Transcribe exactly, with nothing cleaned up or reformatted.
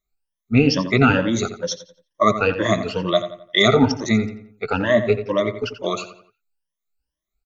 Mees on kena ja viisakas, aga ta ei pühendu sulle, ei armasta sind ega näe teid tulevikus koos.